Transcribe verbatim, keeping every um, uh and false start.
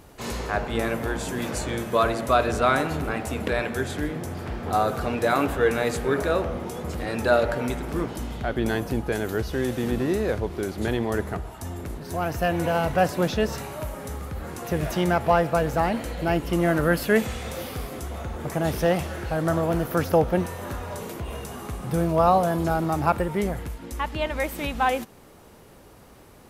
Happy anniversary to Bodies by Design, nineteenth anniversary. Uh, come down for a nice workout and uh, come meet the crew. Happy nineteenth anniversary B B D. I hope there's many more to come. Just want to send uh, best wishes to the team at Bodies by Design, nineteen year anniversary. What can I say? I remember when they first opened, doing well, and um, I'm happy to be here. Happy anniversary, Bodies.